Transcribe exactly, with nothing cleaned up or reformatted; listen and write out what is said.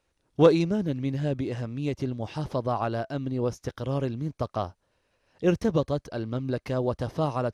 وإيمانا منها بأهمية المحافظة على أمن واستقرار المنطقة، ارتبطت المملكة وتفاعلت